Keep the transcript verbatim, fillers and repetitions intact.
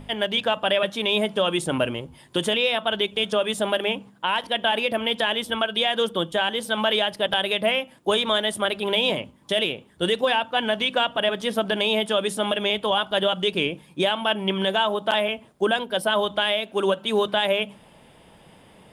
नदी का पर्यवेक्षी नहीं है चौबीस नंबर में। तो चलिए यहाँ पर देखते हैं चौबीस नंबर में आज का टारगेट हमने चालीस नंबर दिया है दोस्तों, चालीस नंबर आज का टारगेट है, कोई माइनस मार्किंग नहीं है। चलिए तो देखो आपका नदी का पर्यवेक्षी शब्द नहीं है चौबीस नंबर में, तो आपका जवाब देखिए यहाँ पर निम्नगा होता है, कुलंकषा होता है, कुलवती होता है,